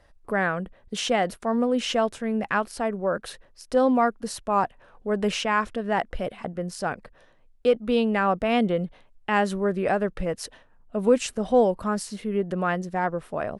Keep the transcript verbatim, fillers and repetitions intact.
ground, the sheds formerly sheltering the outside works still marked the spot where the shaft of that pit had been sunk, it being now abandoned, as were the other pits, of which the whole constituted the mines of Aberfoyle.